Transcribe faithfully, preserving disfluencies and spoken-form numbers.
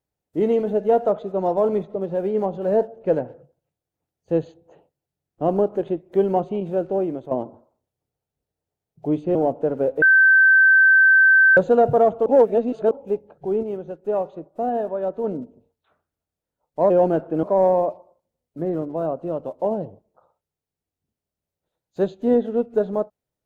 inimesed jätaksid oma valmistumise viimasele hetkele, sest nad mõtleksid, küll ma siis veel toime saan, kui see nõuab terve elu. Ja sellepärast on hoog ja siis võtlik, kui inimesed teaksid päeva ja tundi. Aga ometi no ka meil on vaja teada aega. Sest Jeesus ütles,